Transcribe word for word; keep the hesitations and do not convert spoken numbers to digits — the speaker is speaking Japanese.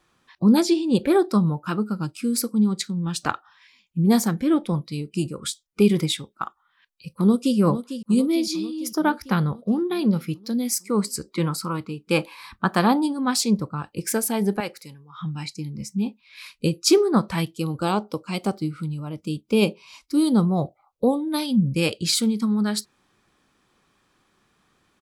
同じ日にペロトンも株価が急速に落ち込みました。皆さんペロトンという企業を知っているでしょうか？この企業、有名人インストラクターのオンラインのフィットネス教室っていうのを揃えていて、またランニングマシンとかエクササイズバイクというのも販売しているんですね。ジムの体験をガラッと変えたというふうに言われていて、というのもオンラインで一緒に友達